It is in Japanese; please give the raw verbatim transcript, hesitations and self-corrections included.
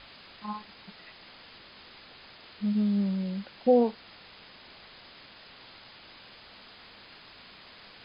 あ、うーん、こう